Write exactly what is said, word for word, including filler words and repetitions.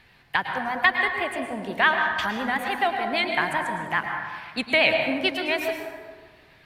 낮 동안 따뜻해진 공기가 밤이나 새벽에는 낮아집니다. 이때 공기 중에 습